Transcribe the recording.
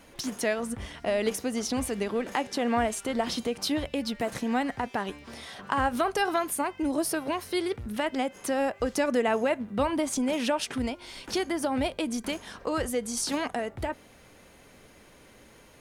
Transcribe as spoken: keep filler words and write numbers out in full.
Peters. Euh, l'exposition se déroule actuellement à la Cité de l'Architecture et du Patrimoine à Paris. À vingt heures vingt-cinq, nous recevrons Philippe Valette, euh, auteur de la web bande dessinée Georges Clooney, qui est désormais édité aux éditions euh, Tap.